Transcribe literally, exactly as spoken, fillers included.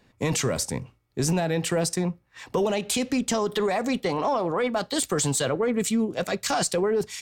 Interesting. Isn't that interesting? But when I tippy-toed through everything, oh, I was worried about this person said, I worried if you, if I cussed, I worried,